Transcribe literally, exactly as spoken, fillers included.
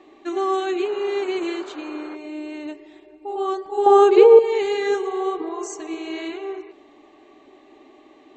Человече, Он по белому свету